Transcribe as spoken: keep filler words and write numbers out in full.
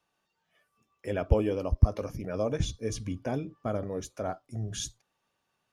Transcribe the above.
El apoyo de los patrocinadores es vital para nuestra Inst.